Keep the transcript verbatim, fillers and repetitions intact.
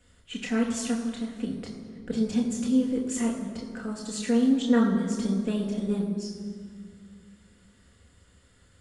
She tried to struggle to her feet, but intensity of excitement had caused a strange numbness to invade her limbs.